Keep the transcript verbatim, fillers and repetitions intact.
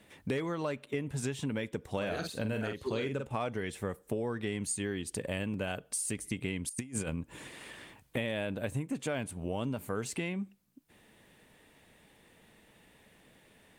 They were like in position to make the playoffs, yes, and then absolutely. They played the Padres for a four-game series to end that sixty-game season. And I think the Giants won the first game.